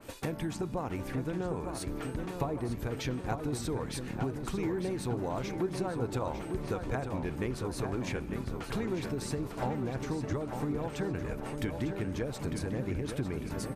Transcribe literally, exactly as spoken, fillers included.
Enters the body through the nose. Fight infection at the source with Clear Nasal Wash with xylitol, the patented nasal solution. Clear is the safe, all-natural, drug-free alternative to decongestants and antihistamines.